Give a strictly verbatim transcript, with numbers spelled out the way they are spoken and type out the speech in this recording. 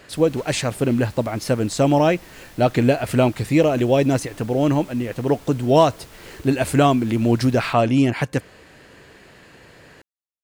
اسود، واشهر فيلم له طبعا سفن ساموراي، لكن له افلام كثيره اللي وايد ناس يعتبرونهم ان يعتبرون قدوات للافلام اللي موجوده حاليا حتى